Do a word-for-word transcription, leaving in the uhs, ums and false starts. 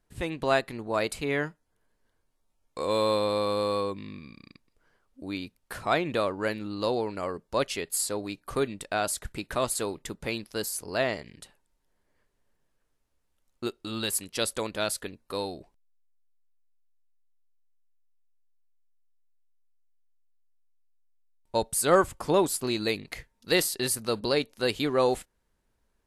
thing black and white here. Um, we kinda ran low on our budget, so we couldn't ask Picasso to paint this land. L- listen, just don't ask and go. Observe closely, Link. This is the blade the hero